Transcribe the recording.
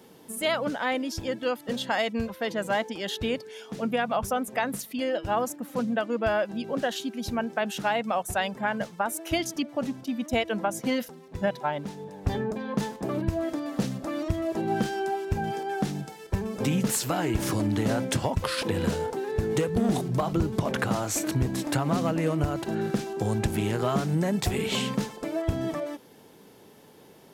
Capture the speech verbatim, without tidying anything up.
Sehr uneinig, ihr dürft entscheiden, auf welcher Seite ihr steht. Und wir haben auch sonst ganz viel rausgefunden darüber, wie unterschiedlich man beim Schreiben auch sein kann. Was killt die Produktivität und was hilft? Hört rein. Die zwei von der Talkstelle. Der Buchbubble-Podcast mit Tamara Leonhardt und Vera Nentwich.